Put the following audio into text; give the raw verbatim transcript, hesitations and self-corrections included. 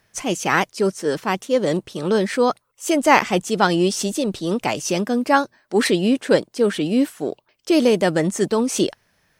蔡霞就此发帖文评论说，现在还寄望于习近平改弦更张，不是愚蠢就是迂腐，这类的文字东西